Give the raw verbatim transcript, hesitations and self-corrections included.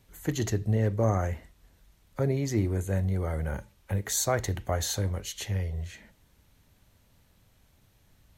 fidgeted nearby, uneasy with their new owner and excited by so much change.